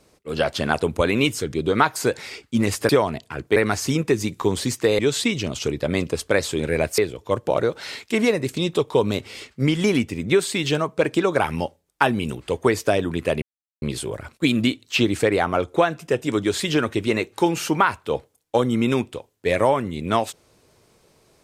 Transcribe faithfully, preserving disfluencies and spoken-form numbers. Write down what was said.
L'ho già accennato un po' all'inizio, il B O due max in estrazione al estrema sintesi consiste di ossigeno, solitamente espresso in relazione corporeo, che viene definito come millilitri di ossigeno per chilogrammo al minuto. Questa è l'unità di misura. Quindi ci riferiamo al quantitativo di ossigeno che viene consumato ogni minuto per ogni nostro